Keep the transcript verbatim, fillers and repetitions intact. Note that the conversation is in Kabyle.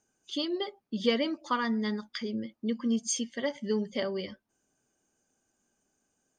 Kim gar imeqqranen ad neqqim, nekkni d tifrat d umtawi.